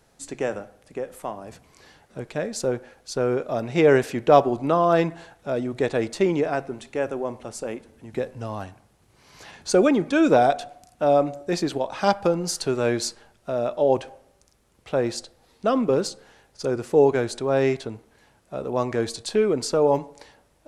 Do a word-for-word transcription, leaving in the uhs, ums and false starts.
together to get five. Okay, so, so and here if you doubled nine, uh, you'll get eighteen. You add them together, one plus eight, and you get nine. So when you do that, um, this is what happens to those uh, odd placed numbers. So the four goes to eight, and uh, the one goes to two, and so on.